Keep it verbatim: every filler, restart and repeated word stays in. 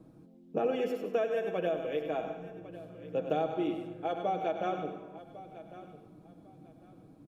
Lalu Yesus bertanya kepada mereka, "Tetapi apa katamu?"